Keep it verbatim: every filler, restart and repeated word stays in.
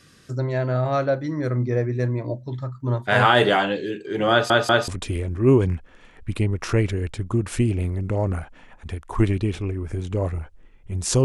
Yani hala bilmiyorum girebilir miyim okul takımına Yani falan. hayır yani ü- üniversite poverty and ruin, became a traitor to good feeling and honor, and had quitted Italy with his daughter, insulting